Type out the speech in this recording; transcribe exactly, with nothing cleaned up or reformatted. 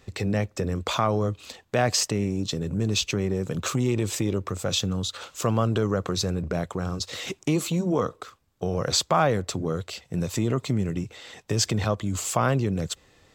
connect and empower backstage and administrative and creative theater professionals from underrepresented backgrounds. If you work or aspire to work in the theater community, this can help you find your next